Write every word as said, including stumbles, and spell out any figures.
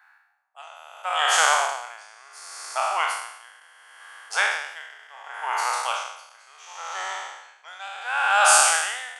Там все равно находится. За это приходится расплачиваться. Ну иногда нас жалеют.